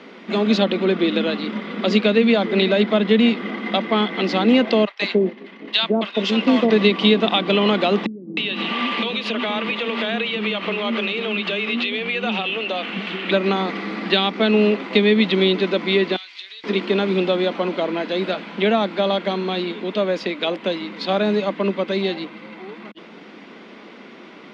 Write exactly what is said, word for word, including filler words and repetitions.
ਕਿਉਂਕਿ ਸਾਡੇ ਕੋਲੇ ਬੇਲਰ ਆ ਜੀ, ਅਸੀਂ ਕਦੇ ਵੀ ਅੱਗ ਨਹੀਂ ਲਾਈ। ਪਰ ਜਿਹੜੀ ਆਪਾਂ ਇਨਸਾਨੀਅਤ ਤੌਰ ਤੇ ਜਾਂ ਪ੍ਰਦੂਸ਼ਣ ਤੌਰ ਤੇ ਦੇਖੀਏ ਤਾਂ ਅੱਗ ਲਾਉਣਾ ਗਲਤ ਹੈ ਜੀ, ਕਿਉਂਕਿ ਸਰਕਾਰ ਵੀ ਚਲੋ ਕਹਿ ਰਹੀ ਹੈ ਵੀ ਆਪਾਂ ਨੂੰ ਅੱਗ ਨਹੀਂ ਲਾਉਣੀ ਚਾਹੀਦੀ। ਜਿਵੇਂ ਵੀ ਇਹਦਾ ਹੱਲ ਹੁੰਦਾ ਕਰਨਾ, ਜਾਂ ਆਪਾਂ ਨੂੰ ਕਿਵੇਂ ਵੀ ਜ਼ਮੀਨ 'ਚ ਦੱਬੀਏ ਜਾਂ ਜਿਹੜੇ ਤਰੀਕੇ ਨਾਲ ਵੀ ਹੁੰਦਾ ਵੀ ਆਪਾਂ ਨੂੰ ਕਰਨਾ ਚਾਹੀਦਾ। ਜਿਹੜਾ ਅੱਗ ਵਾਲਾ ਕੰਮ ਆ ਜੀ ਉਹ ਤਾਂ ਵੈਸੇ ਗਲਤ ਹੈ ਜੀ, ਸਾਰਿਆਂ ਦੇ ਆਪਾਂ ਨੂੰ ਪਤਾ ਹੀ ਹੈ ਜੀ।